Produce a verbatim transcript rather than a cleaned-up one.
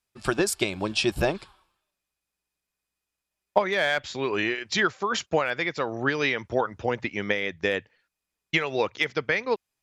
for this game, wouldn't you think? Oh, yeah, absolutely. To your first point, I think it's a really important point that you made that, you know, look, if the Bengals